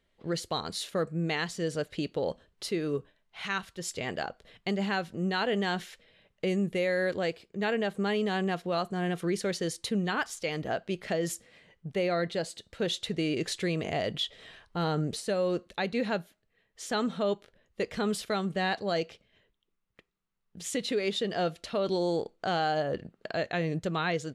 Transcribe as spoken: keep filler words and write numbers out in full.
response for masses of people to have to stand up and to have not enough in their, like, not enough money, not enough wealth, not enough resources to not stand up because they are just pushed to the extreme edge. Um, so I do have some hope that comes from that, like, situation of total uh, uh, demise